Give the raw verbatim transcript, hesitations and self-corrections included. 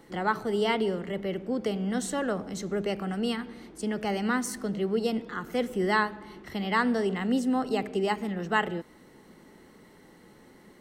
trabajo diario repercuten no solo en su propia economía, sino que además contribuyen a hacer ciudad, generando dinamismo y actividad en los barrios.